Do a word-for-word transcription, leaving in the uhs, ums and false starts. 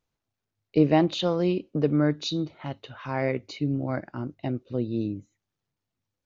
Eventually, the merchant had to hire two more um, employees.